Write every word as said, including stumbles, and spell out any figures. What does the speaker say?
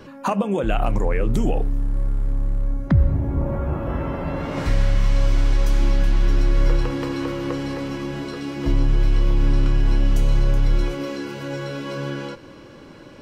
habang wala ang royal duo.